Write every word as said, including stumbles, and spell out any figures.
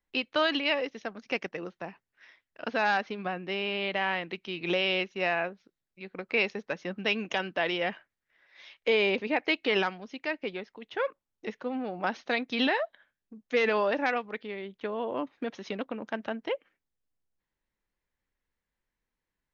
Y todo el día es esa música que te gusta. O sea, Sin Bandera, Enrique Iglesias. Yo creo que esa estación te encantaría. Eh, fíjate que la música que yo escucho es como más tranquila, pero es raro porque yo me obsesiono con un cantante.